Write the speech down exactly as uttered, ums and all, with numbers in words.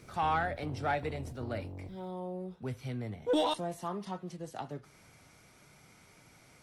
car and drive it into the lake. No. With him in it. What? So I saw him talking to this other